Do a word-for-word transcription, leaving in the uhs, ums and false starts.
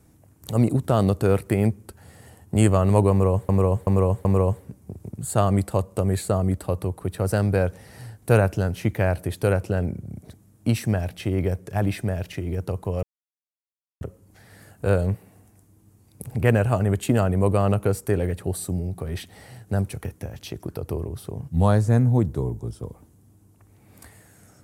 Ami utána történt, nyilván magamra, magamra, magamra, magamra számíthattam és számíthatok, hogyha az ember töretlen sikert és töretlen ismertséget, elismertséget akar ö, generálni vagy csinálni magának, az tényleg egy hosszú munka, és nem csak egy tehetségkutatóról szól. Ma ezen hogy dolgozol?